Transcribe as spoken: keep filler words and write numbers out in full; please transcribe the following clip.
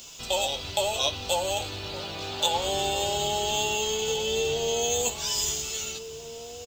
Oh, oh, oh, oh.